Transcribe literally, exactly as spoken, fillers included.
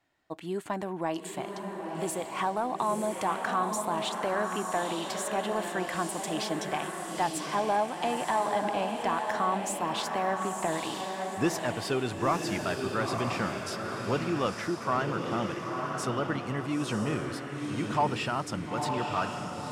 Help you find the right fit. Visit helloalma.com slash therapy thirty to schedule a free consultation today. That's helloalma.com slash therapy thirty. This episode is brought to you by Progressive Insurance. Whether you love true crime or comedy, celebrity interviews or news, you call the shots on what's in your podcast.